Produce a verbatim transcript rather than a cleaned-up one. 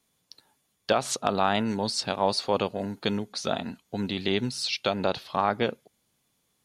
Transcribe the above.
Das allein muss Herausforderung genug sein, um die Lebensstandardfrage